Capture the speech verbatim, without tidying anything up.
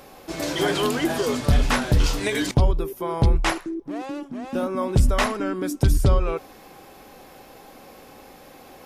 You guys want a refill? Niggas hold the phone. The Lonely Stoner, Mister Solo.